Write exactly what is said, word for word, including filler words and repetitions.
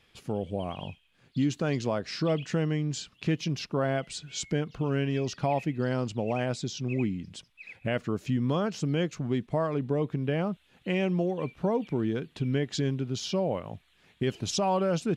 for a while. Use things like shrub trimmings, kitchen scraps, spent perennials, coffee grounds, molasses, and weeds. After a few months, the mix will be partly broken down and more appropriate to mix into the soil. If the sawdust that